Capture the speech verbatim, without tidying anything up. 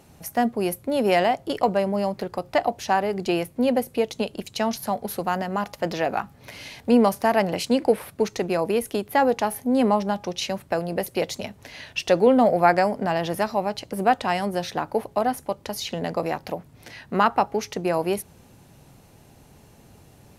Wstępu jest niewiele i obejmują tylko te obszary, gdzie jest niebezpiecznie i wciąż są usuwane martwe drzewa. Mimo starań leśników w Puszczy Białowieskiej cały czas nie można czuć się w pełni bezpiecznie. Szczególną uwagę należy zachować, zbaczając ze szlaków oraz podczas silnego wiatru. Mapa Puszczy Białowieskiej